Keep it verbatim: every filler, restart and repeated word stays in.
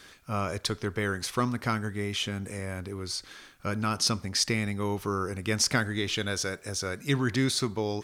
Uh, it took their bearings from the congregation, and it was uh, not something standing over and against the congregation as a as an irreducible